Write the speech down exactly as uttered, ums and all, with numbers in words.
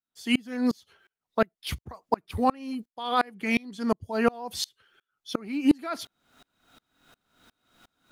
seasons, like like twenty-five games in the playoffs. So he, he's got some